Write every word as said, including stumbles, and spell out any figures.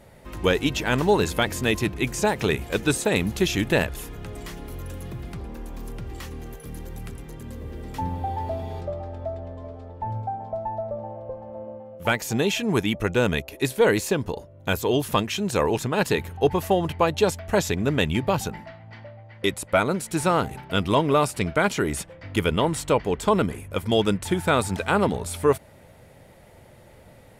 where each animal is vaccinated exactly at the same tissue depth. Vaccination with eProdermic is very simple, as all functions are automatic or performed by just pressing the menu button. Its balanced design and long-lasting batteries give a non-stop autonomy of more than two thousand animals for a